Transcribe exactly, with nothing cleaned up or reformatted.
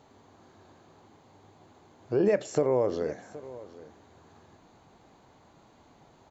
лепс рожи